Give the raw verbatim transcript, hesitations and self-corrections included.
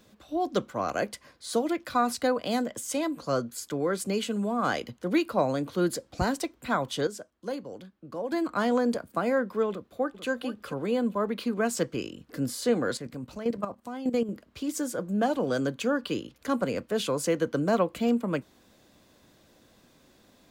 pulled the product, sold at Costco and Sam's Club stores nationwide. The recall includes plastic pouches labeled Golden Island Fire-Grilled Pork Jerky Korean Barbecue Recipe. Consumers had complained about finding pieces of metal in the jerky. Company officials say that the metal came from a